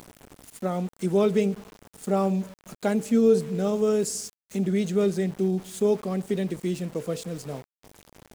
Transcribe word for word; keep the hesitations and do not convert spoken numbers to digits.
from evolving from confused, nervous individuals into so confident, efficient professionals now.